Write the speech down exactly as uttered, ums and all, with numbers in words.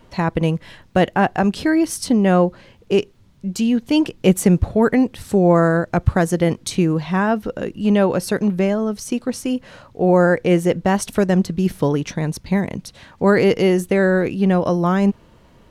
happening. But uh, I'm curious to know, it, do you think it's important for a president to have, uh, you know, a certain veil of secrecy, or is it best for them to be fully transparent? Or is there, you know, a line?